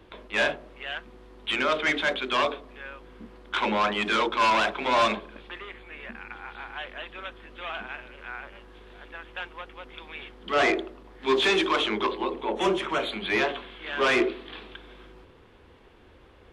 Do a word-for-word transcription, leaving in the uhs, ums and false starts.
Yeah? Yeah. Do you know three types of dog? No. Come on, you do, caller. Come on. Believe me, I, I, I do not do, I, I understand what, what you mean. Right. We'll change the question. We've got, we've got a bunch of questions here. Yeah. Right.